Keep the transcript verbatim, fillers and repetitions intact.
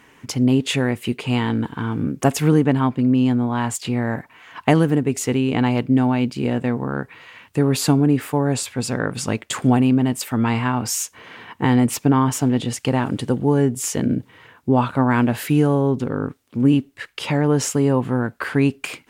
to nature if you can. Um, that's really been helping me in the last year. I live in a big city, and I had no idea there were there were so many forest preserves, like twenty minutes from my house. And it's been awesome to just get out into the woods and walk around a field or leap carelessly over a creek